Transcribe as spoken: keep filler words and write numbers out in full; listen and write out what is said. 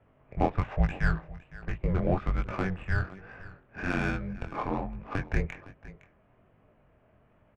lots of food here, making the most of the time here, and um, I think